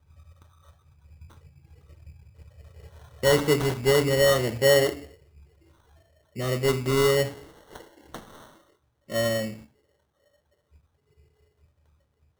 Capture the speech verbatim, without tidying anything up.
This is just bigger than a boat. Not a big deal. And